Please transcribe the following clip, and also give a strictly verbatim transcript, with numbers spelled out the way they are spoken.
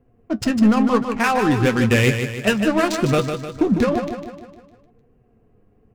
relative number of calories every day as the rest of us who don't.